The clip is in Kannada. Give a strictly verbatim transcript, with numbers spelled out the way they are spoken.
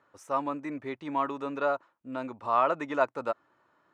ಹೊಸಾ ಮಂದಿನ್ ಭೇಟಿ ಮಾಡೂದಂದ್ರ ನಂಗ್ ಭಾಳ ದಿಗಿಲಾಗ್ತದ.